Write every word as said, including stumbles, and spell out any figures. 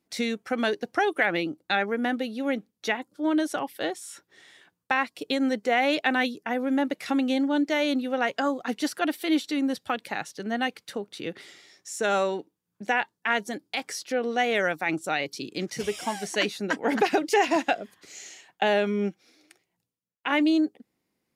to promote the programming. I remember you were in Jack Warner's office back in the day. And I, I remember coming in one day and you were like, oh, I've just got to finish doing this podcast and then I could talk to you. So that adds an extra layer of anxiety into the conversation that we're about to have. Um, I mean,